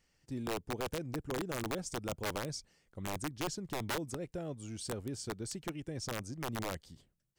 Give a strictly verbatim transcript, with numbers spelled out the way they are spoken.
Il pourrait être déployé dans l'ouest de la province, comme l'indique Jason Campbell, directeur du service de sécurité incendie de Maniwaki.